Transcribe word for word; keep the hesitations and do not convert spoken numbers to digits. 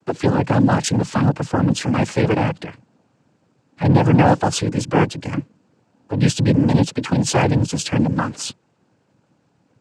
but feel like I'm watching the final performance from my favorite actor. I never know if I'll see these birds again. What used to be minutes between sightings has turned to months.